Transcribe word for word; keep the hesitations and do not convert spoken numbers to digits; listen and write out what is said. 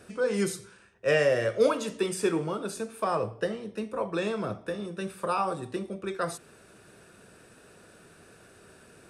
É isso. É, onde tem ser humano, eu sempre falo, tem, tem problema, tem, tem fraude, tem complicação.